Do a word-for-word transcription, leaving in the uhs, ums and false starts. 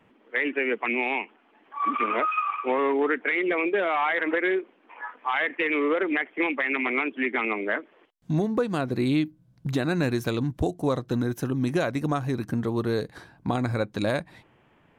ரயில் சேவை பண்ணுவோம் சொல்லுங்க. ஒரு ஒரு ட்ரெயினில் வந்து ஆயிரம் பேர் ஆயிரத்தி ஐநூறு பேர் மேக்ஸிமம் பயணம் பண்ணலாம்னு சொல்லியிருக்காங்க அவங்க. மும்பை மாதிரி ஜன நெரிசலும் போக்குவரத்து நெரிசலும் மிக அதிகமாக இருக்கின்ற ஒரு மாநகரத்தில்